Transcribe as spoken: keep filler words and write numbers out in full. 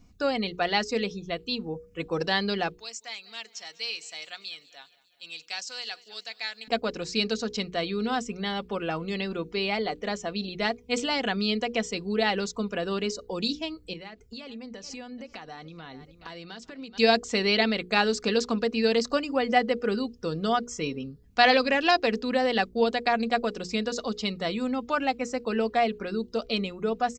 En el Palacio Legislativo, recordando la puesta en marcha de esa herramienta. En el caso de la cuota cárnica cuatrocientos ochenta y uno asignada por la Unión Europea, la trazabilidad es la herramienta que asegura a los compradores origen, edad y alimentación de cada animal. Además, permitió acceder a mercados que los competidores con igualdad de producto no acceden. Para lograr la apertura de la cuota cárnica cuatrocientos ochenta y uno, por la que se coloca el producto en Europa